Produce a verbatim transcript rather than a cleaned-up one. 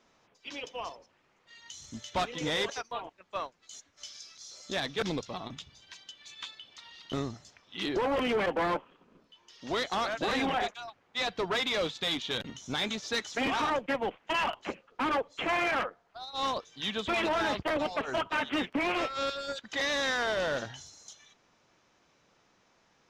Give me the phone. You fucking ape. The phone. The phone. Yeah, give him the phone. Uh, you. Where were you at, bro? Where, uh, where you at? Be at the radio station. ninety-six. Man, I don't give a fuck. I don't care. Well, you just want to understand what the fuck I just did? I don't care.